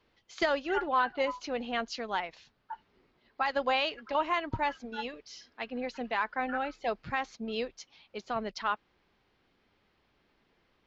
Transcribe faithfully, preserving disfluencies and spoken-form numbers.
So you would want this to enhance your life. By the way, go ahead and press mute. I can hear some background noise, so press mute. It's on the top.